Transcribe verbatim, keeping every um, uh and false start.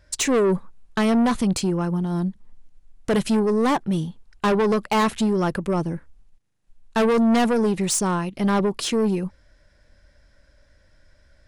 It's true, I am nothing to you, I went on. But if you will let me, I will look after you like a brother. I will never leave your side, and I will cure you.